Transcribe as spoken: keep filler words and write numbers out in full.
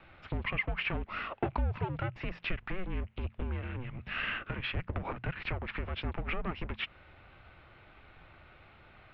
swą przeszłością, o konfrontacji z cierpieniem i umieraniem. Rysiek, bohater, chciałby śpiewać na pogrzebach i być